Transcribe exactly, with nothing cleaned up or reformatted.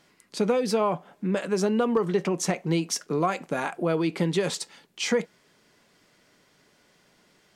So those are, there's a number of little techniques like that where we can just trick